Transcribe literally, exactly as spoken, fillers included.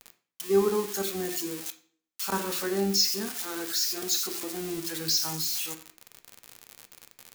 Lleure alternatiu: fa referència a accions que poden interessar als joves.